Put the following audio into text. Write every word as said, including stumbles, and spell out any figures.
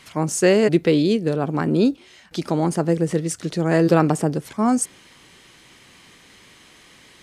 français du pays, de l'Armanie, qui commence avec le service culturel de l'ambassade de France.